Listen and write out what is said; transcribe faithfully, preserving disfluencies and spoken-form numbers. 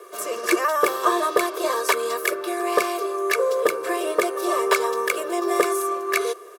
All of my gals, we are freaking ready. Praying the catch, I won't give me messy.